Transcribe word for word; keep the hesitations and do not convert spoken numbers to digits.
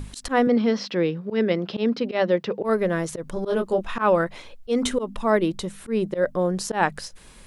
first time in history, women came together to organize their political power into a party to free their own sex.